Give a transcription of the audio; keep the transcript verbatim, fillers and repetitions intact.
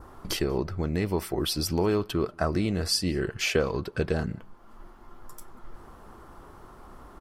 Killed when naval forces loyal to Ali Nasir shelled Aden.